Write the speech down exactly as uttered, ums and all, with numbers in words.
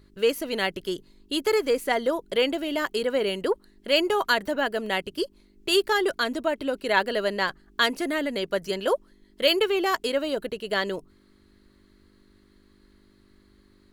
వేసవి నాటికి, ఇతర దేశాల్లో రెండువేల ఇరవై రెండు రెండో అర్ధభాగం నాటికి టీకాలు అందుబాటులోకి రాగలవన్న అంచనాల నేపథ్యంలో రెండువేల ఇరవై ఒకటికి గాను